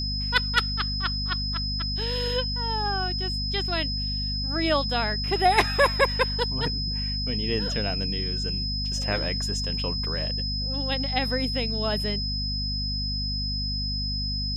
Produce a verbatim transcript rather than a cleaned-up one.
Oh, just just went real dark there. when, when you didn't turn on the news and just have existential dread. When everything wasn't.